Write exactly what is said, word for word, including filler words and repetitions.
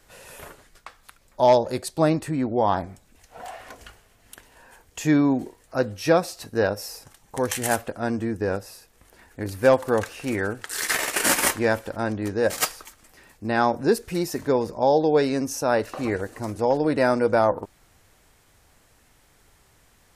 I'll explain to you why. To adjust this, of course you have to undo this. There's Velcro here. You have to undo this. Now this piece, it goes all the way inside here. It comes all the way down to about